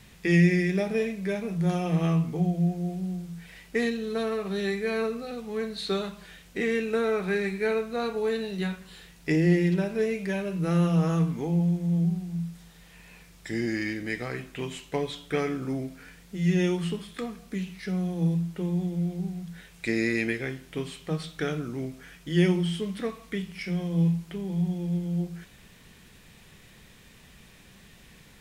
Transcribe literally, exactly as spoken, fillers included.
E la regardamos, e la regardamos en sa, e la regardamos en ya, e la regardamos. Que me gaitos pascalu, eu sos tropicciotto, che me gaitos pascalu, eu son tropicciotto.